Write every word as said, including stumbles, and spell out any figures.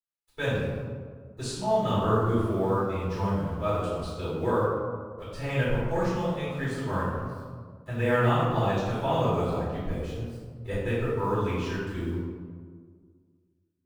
Spending. The small number who, for the enjoyment of others, must still work, obtain a proportional increase of earnings, and they are not obliged to follow those occupations if they prefer leisure to